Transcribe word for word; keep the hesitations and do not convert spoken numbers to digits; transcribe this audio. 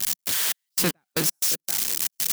So that was, that was